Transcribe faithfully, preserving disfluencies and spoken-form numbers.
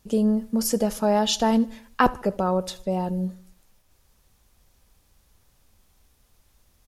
ging, musste der Feuerstein abgebaut werden.